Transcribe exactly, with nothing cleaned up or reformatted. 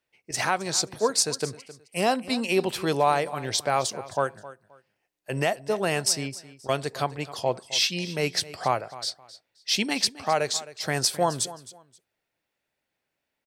is having a support system and being able to rely on your spouse or partner. Annette Delancey runs a company called She Makes Products. She Makes Products transforms